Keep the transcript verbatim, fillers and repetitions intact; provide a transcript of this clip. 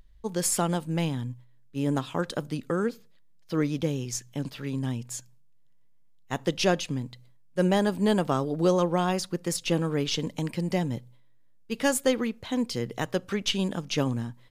the Son of Man be in the heart of the earth three days and three nights. At the judgment, the men of Nineveh will arise with this generation and condemn it, because they repented at the preaching of Jonah,